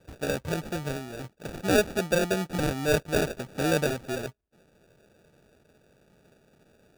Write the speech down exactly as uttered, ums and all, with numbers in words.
of Pennsylvania, a Smith suburban from the northwest of Philadelphia.